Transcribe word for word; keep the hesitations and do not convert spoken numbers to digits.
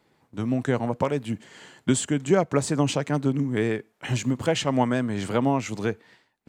de mon cœur. On va parler du, de ce que Dieu a placé dans chacun de nous. Et je me prêche à moi-même et vraiment, je voudrais